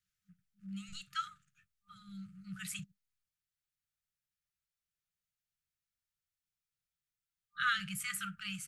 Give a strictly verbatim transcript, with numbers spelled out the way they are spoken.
¿Niñito o mujercita? Ah, que sea sorpresa.